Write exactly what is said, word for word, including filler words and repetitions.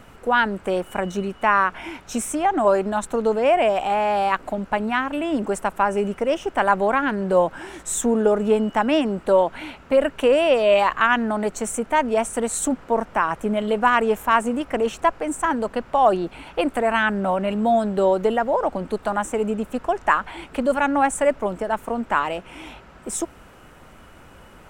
quante fragilità ci siano, il nostro dovere è accompagnarli in questa fase di crescita lavorando sull'orientamento, perché hanno necessità di essere supportati nelle varie fasi di crescita, pensando che poi entreranno nel mondo del lavoro con tutta una serie di difficoltà che dovranno essere pronti ad affrontare. Su